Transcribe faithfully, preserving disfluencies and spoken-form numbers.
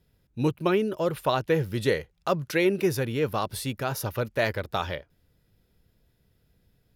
مطمئن اور فاتح وجے اب ٹرین کے ذریعے واپسی کا سفر طے کرتا ہے۔